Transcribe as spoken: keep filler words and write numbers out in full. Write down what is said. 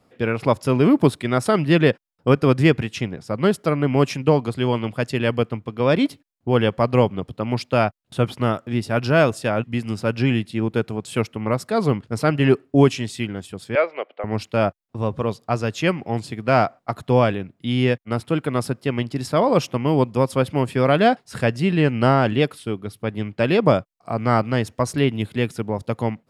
переросла в целый выпуск, и на самом деле у этого две причины. С одной стороны, мы очень долго с Левоном хотели об этом поговорить более подробно, потому что, собственно, весь agile, вся бизнес-agility и вот это вот все, что мы рассказываем, на самом деле очень сильно все связано, потому что вопрос «а зачем?» он всегда актуален. И настолько нас эта тема интересовала, что мы вот двадцать восьмого февраля сходили на лекцию господина Талеба. Она одна из последних лекций была в таком